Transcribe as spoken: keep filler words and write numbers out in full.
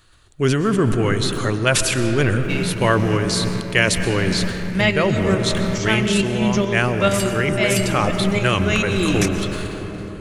where the river boys are left through winter, spar boys, gas boys, and bell boys ranged along now like great red tops numbed by the cold.